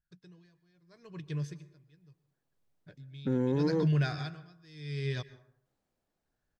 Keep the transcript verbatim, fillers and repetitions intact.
Este no voy a poder darlo porque no sé qué están viendo. Y mi, mi nota es Mm, como una A nomás de...